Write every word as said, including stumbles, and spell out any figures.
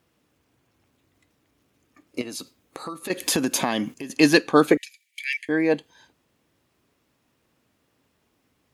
It is perfect to the time. Is, is it perfect to the time period?